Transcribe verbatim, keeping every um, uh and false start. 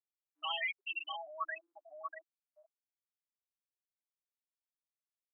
night, in the morning, in the morning.